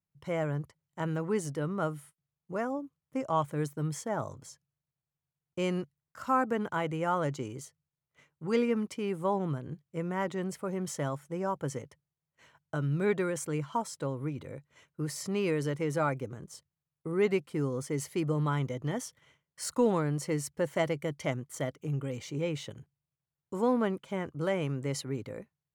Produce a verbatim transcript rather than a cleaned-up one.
parent, and the wisdom of, well, the authors themselves. In Carbon Ideologies, William T. Vollmann imagines for himself the opposite, a murderously hostile reader who sneers at his arguments, ridicules his feeble-mindedness, scorns his pathetic attempts at ingratiation. Vollmann can't blame this reader.